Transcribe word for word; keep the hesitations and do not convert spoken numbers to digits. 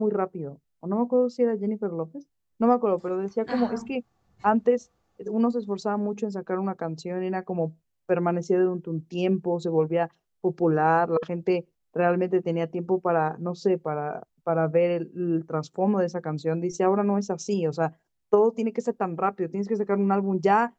muy rápido. O no me acuerdo si era Jennifer López, no me acuerdo, pero decía como, es Ajá. que antes uno se esforzaba mucho en sacar una canción, era como permanecía durante un tiempo, se volvía popular, la gente realmente tenía tiempo para, no sé, para, para ver el, el trasfondo de esa canción. Dice, ahora no es así, o sea, todo tiene que ser tan rápido, tienes que sacar un álbum ya